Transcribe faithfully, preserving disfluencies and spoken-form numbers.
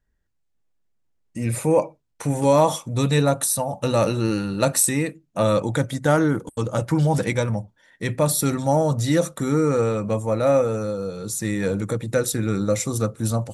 Il faut pouvoir donner l'accent, la- l'accès euh, au capital au- à tout le monde également. Et pas seulement dire que euh, bah voilà, euh, c'est le capital, c'est le- la chose la plus importante.